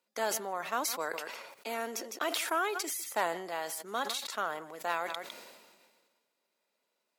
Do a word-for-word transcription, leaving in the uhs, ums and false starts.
does more housework, and I try to spend as much time with our